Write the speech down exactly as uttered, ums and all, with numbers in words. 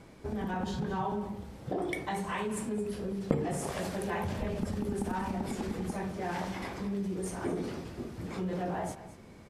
im arabischen Raum als eins nimmt und als, als Vergleichsfläche zu den U S A herzieht und sagt, ja, die U S A sind begründeterweise